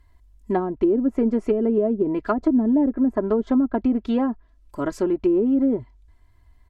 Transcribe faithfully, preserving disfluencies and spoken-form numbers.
நான் தேர்வு செஞ்ச சேலைய என்னைக்காச்சும் நல்லா இருக்குன்னு சந்தோஷமா கட்டிருக்கியா? குறை சொல்லிட்டே இரு.